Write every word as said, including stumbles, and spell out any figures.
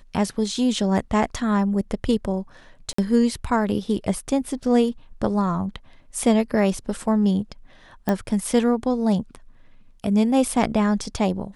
as was usual at that time with the people to whose party he ostensibly belonged, said a grace before meat of considerable length, and then they sat down to table.